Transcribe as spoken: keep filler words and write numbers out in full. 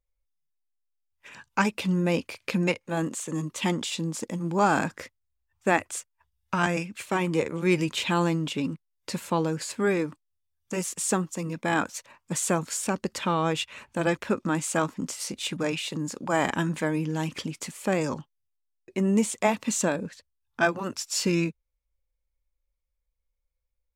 I can make commitments and intentions in work that I find it really challenging to follow through. There's something about a self-sabotage that I put myself into situations where I'm very likely to fail. In this episode, I want to